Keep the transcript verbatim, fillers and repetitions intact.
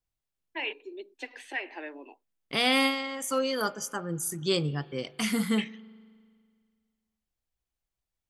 世界一めっちゃ臭い食べ物。えー、そういうの私多分すげえ苦手。